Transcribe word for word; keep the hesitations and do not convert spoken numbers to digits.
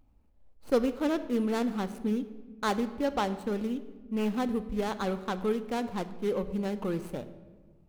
ছবিখনত ইমৰান হাছমী, আদিত্য পাঞ্চোলী, নেহা ধুপিয়া আৰু সাগৰিকা ঘাটগেই অভিনয় কৰিছে।